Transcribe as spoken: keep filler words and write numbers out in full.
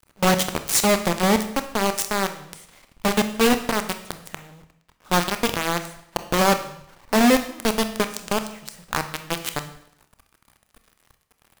Watch observe the word football signs and the free harvesting time, harvest the earth, the blood, or making the victim's gestures of admiration.